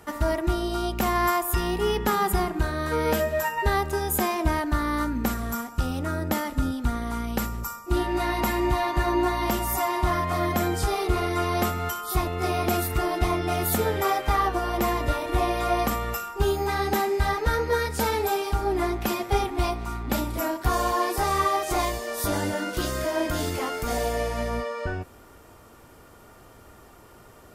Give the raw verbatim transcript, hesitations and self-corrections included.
La formica si riposa ormai, ma tu sei la mamma e non dormi mai. Ninna nanna mamma, insalata non ce n'è, sette le scodelle sulla tavola del re. Ninna nanna mamma, ce n'è una anche per me. Dentro cosa c'è? Solo un chicco di caffè.